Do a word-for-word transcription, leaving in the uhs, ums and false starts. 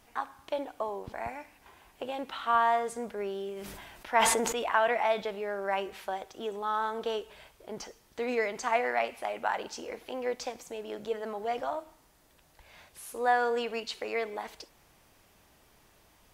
up and over. Again, pause and breathe. Press into the outer edge of your right foot. Elongate into, through your entire right side body to your fingertips. Maybe you give them a wiggle. Slowly reach for your left